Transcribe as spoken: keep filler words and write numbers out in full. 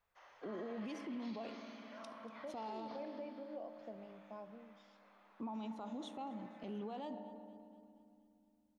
و- وبيدخل من موبايل. ف بحس الموبايل ده يضره اكتر، ما ينفعهوش. ما هو ما ينفعهوش فعلا الولد.